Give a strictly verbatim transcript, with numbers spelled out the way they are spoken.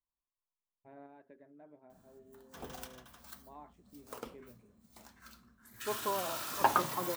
هتجنبها او ما اقعش فيها كده. بص، هو اكتر حاجه